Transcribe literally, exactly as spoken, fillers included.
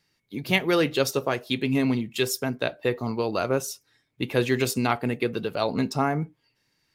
you can't really justify keeping him when you just spent that pick on Will Levis, because you're just not going to give the development time.